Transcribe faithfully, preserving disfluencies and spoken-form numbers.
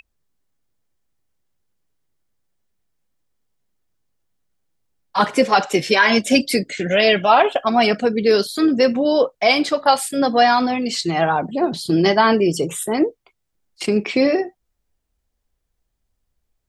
Aktif aktif yani tek tük rare var ama yapabiliyorsun ve bu en çok aslında bayanların işine yarar biliyor musun? Neden diyeceksin? Çünkü